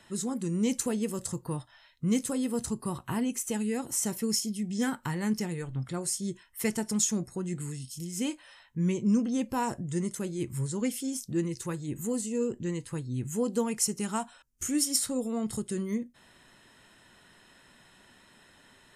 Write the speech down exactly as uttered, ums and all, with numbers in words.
besoin de nettoyer votre corps. Nettoyer votre corps à l'extérieur, ça fait aussi du bien à l'intérieur. Donc là aussi, faites attention aux produits que vous utilisez, mais n'oubliez pas de nettoyer vos orifices, de nettoyer vos yeux, de nettoyer vos dents, et cetera. Plus ils seront entretenus,